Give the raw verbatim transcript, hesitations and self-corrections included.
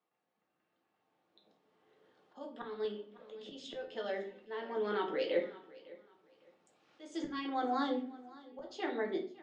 Hope Bromley, the keystroke killer, nine one one operator. This is nine one one. What's your emergency?